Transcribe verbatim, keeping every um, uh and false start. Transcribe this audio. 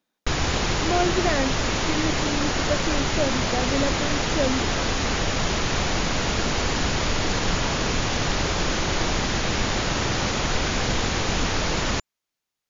Molti danti della significazione storica della produzione